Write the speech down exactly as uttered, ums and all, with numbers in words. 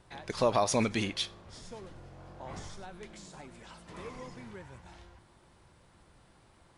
The clubhouse on the beach. Solomon, our Slavic savior. There will be riverbed.